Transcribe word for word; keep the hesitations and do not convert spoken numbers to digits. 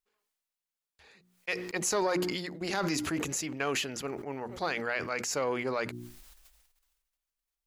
And, and so, like, we have these preconceived notions when, when we're playing, right? Like, so you're like,